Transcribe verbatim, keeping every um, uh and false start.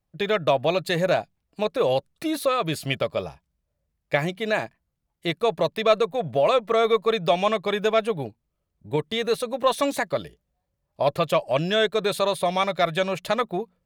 ଟିର ଡବଲ ଚେହେରା ମୋତେ ଅତିଶୟ ବିସ୍ମିତ କଲା, କାହିଁକି ନା ଏକ ପ୍ରତିବାଦକୁ ବଳ ପ୍ରୟୋଗ କରି ଦମନ କରିଦେବା ଯୋଗୁଁ ଗୋଟିଏ ଦେଶକୁ ପ୍ରଶଂସା କଲେ, ଅଥଚ ଅନ୍ୟ ଏକ ଦେଶର ସମାନ କାର୍ଯ୍ୟାନୁଷ୍ଠାନକୁ